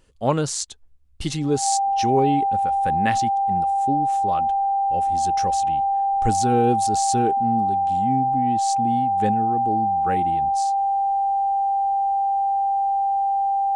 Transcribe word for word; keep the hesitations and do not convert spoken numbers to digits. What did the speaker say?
honest, pitiless joy of a fanatic in the full flood of his atrocity preserves a certain lugubriously venerable radiance.